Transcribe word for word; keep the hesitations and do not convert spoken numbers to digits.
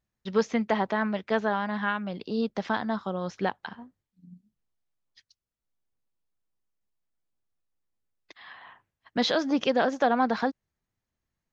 مش بص انت هتعمل كذا وانا هعمل ايه، اتفقنا خلاص، لا. مش قصدي كده، قصدي طالما دخلت